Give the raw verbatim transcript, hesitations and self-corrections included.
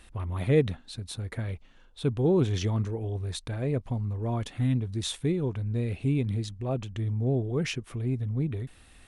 "By my head," said Sir Kay, "Sir Bors is yonder all this day upon the right hand of this field, and there he and his blood do more worshipfully than we do."